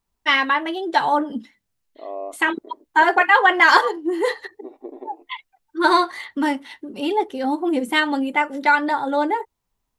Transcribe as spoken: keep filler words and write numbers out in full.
mà bán bánh tráng trộn. Ờ. Xong tới quán đó quán nợ. Ờ, mà ý là kiểu không hiểu sao mà người ta cũng cho ăn nợ luôn á.